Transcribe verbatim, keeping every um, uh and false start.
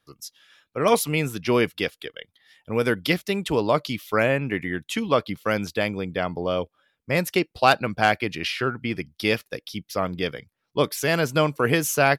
but it also means the joy of gift giving. And whether gifting to a lucky friend or to your two lucky friends dangling down below, Manscaped Platinum Package is sure to be the gift that keeps on giving. Look, Santa's known for his sack,